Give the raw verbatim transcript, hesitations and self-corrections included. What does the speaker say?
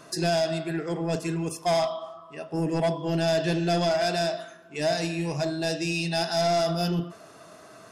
الإسلام بالعروة الوثقى. يقول ربنا جل وعلا: يا أيها الذين آمنوا